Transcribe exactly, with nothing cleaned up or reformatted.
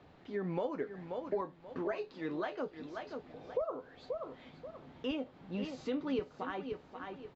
your motor, your motor or break your Lego pieces. Lego pieces. If you if simply apply, simply apply